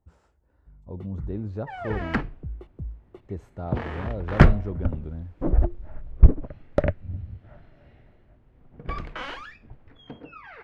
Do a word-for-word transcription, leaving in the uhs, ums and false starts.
alguns deles já foram testados, já, já vem jogando, né?